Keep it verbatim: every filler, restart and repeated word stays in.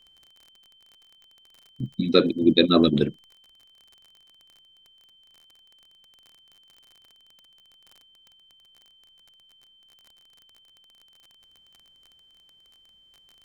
Bunu da bilgilerini alabilirim.